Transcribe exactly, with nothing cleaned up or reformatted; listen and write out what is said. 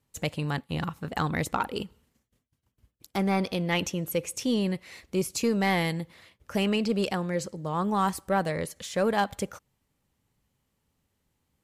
making money off of Elmer's body. And then in nineteen sixteen, these two men claiming to be Elmer's long-lost brothers showed up to